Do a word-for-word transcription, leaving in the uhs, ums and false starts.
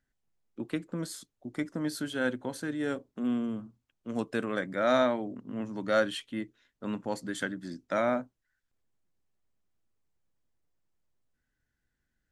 O que que tu me, su- o que que tu me sugere? Qual seria um, um roteiro legal, uns lugares que eu não posso deixar de visitar?